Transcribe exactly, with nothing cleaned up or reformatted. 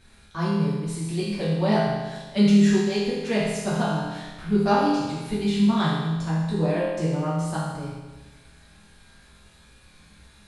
I know Missus Lincoln well, and you shall make a dress for her, provided you finish mine in time to wear at dinner on Sunday."